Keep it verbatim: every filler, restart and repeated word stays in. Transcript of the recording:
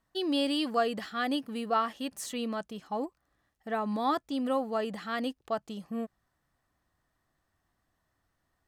तिमी मेरी वैधानिक विवाहित श्रीमती हौ र म तिम्रो वैधानिक पति हुँ।